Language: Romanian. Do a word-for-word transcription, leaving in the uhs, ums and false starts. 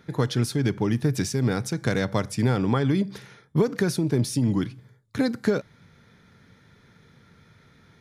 cu acel soi de politețe semeață care aparținea numai lui, văd că suntem singuri. Cred că